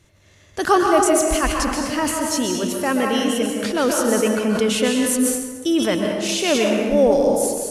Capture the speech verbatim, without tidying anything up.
The complex is packed to capacity with families in close living conditions, even sharing walls.